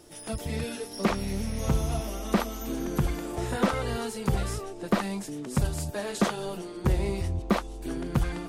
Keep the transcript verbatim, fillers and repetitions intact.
How beautiful you are. How does he miss the things so special to me?